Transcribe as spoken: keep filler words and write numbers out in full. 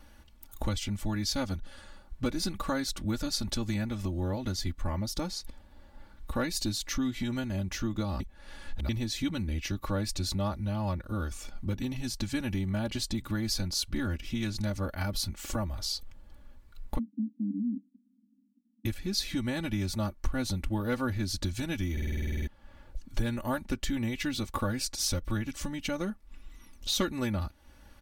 Question forty-seven. But isn't Christ with us until the end of the world, as he promised us? Christ is true human and true God. In his human nature, Christ is not now on earth, but in his divinity, majesty, grace, and spirit, he is never absent from us. If his humanity is not present wherever his divinity is, then aren't the two natures of Christ separated from each other? Certainly not.